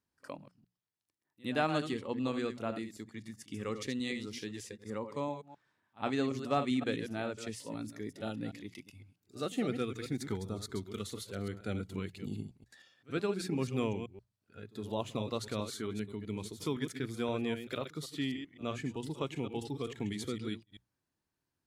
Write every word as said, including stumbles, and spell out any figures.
komor. Nedávno tiež obnovil tradíciu kritických ročeniek zo šesťdesiatych rokov a vydal už dva výbery z najlepšej slovenskej literárnej kritiky. Začneme teda technickou otázkou, ktorá sa vzťahuje k téme tvojej knihy. Vedel by si možno, je to zvláštna otázka asi od niekoho, kto má sociologické vzdelanie, v krátkosti našim poslucháčom a poslucháčkom vysvetliť,